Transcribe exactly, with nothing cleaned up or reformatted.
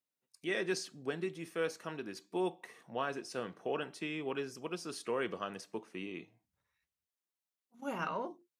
Yeah, just when did you first come to this book? Why is it so important to you? What is what is the story behind this book for you? Well